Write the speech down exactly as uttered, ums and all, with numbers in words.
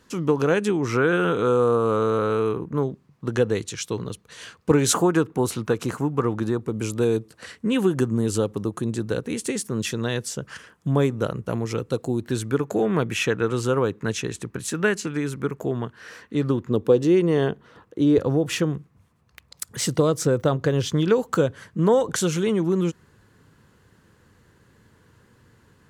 В Белграде уже, э, ну, догадайтесь, что у нас происходит после таких выборов, где побеждают невыгодные Западу кандидаты. Естественно, начинается Майдан. Там уже атакуют избирком, обещали разорвать на части председателя избиркома, идут нападения. И, в общем, ситуация там, конечно, нелегкая, но, к сожалению, вынуждена.